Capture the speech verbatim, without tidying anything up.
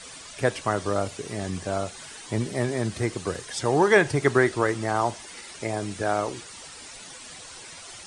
catch my breath and, uh, and, and, and take a break. So we're going to take a break right now. And uh,